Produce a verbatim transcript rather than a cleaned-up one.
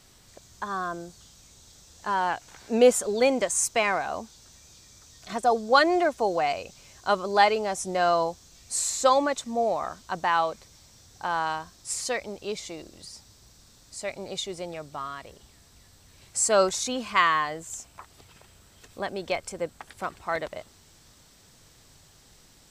um, uh, Miss Linda Sparrow has a wonderful way of letting us know so much more about uh, certain issues, certain issues in your body. So she has, let me get to the front part of it.